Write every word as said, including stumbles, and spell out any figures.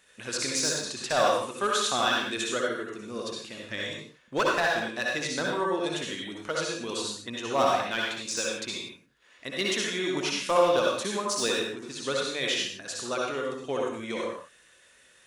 has consented to tell for the first time in this record of the militant campaign what happened at his memorable interview with President Wilson in July nineteen seventeen, an interview which he followed up two months later with his resignation as collector of the Port of New York.